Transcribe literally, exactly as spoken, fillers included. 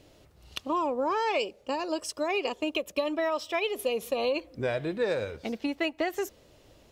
All right, that looks great. I think it's gun barrel straight, as they say. That it is. And if you think this is